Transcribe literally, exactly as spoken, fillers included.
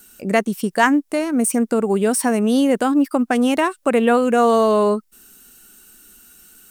gratificante. Me siento orgullosa de mí y de todas mis compañeras por el logro